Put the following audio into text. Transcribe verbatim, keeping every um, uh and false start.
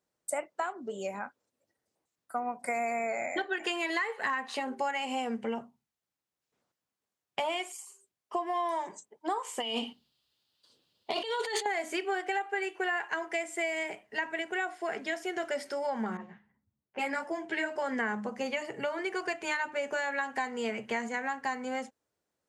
ser tan vieja, como que... No, porque en el live action, por ejemplo, es como, no sé, es que no te sé decir, porque es que la película, aunque se, la película fue, yo siento que estuvo mala, que no cumplió con nada, porque yo, lo único que tenía la película de Blancanieves, que hacía Blancanieves